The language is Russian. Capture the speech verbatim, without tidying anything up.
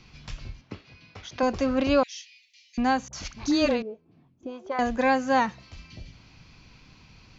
Что ты врешь? У нас в Кирове сейчас гроза.